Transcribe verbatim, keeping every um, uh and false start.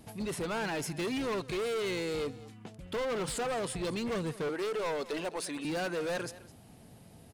Fin de semana, y si te digo que todos los sábados y domingos de febrero tenés la posibilidad de ver